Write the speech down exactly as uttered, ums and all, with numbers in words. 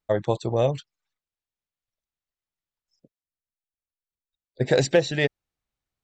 Harry Potter world. Because especially